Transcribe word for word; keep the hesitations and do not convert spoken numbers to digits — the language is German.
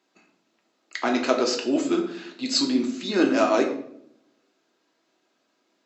Eine Katastrophe, die zu den vielen Ereignissen